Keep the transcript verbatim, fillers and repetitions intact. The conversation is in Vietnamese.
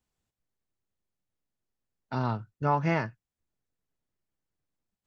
Ờ, ngon ha.